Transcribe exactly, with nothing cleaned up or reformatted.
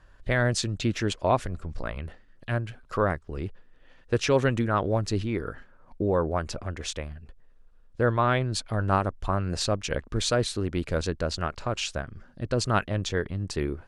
Parents and teachers often complain, and correctly, that children do not want to hear or want to understand. Their minds are not upon the subject precisely because it does not touch them. It does not enter into